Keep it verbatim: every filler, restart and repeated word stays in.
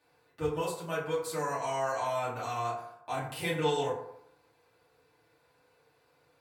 but most of my books are are on uh, on Kindle or